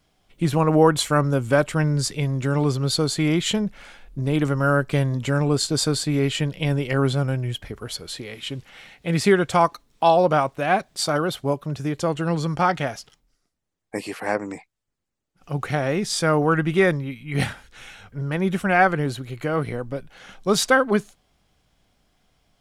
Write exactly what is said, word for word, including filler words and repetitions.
He's won awards from the Veterans in Journalism Association, Native American Journalist Association, and the Arizona Newspaper Association. And he's here to talk all about that. Cyrus, welcome to the Attell Journalism Podcast. Thank you for having me. Okay, so where to begin? You, you have many different avenues we could go here, but let's start with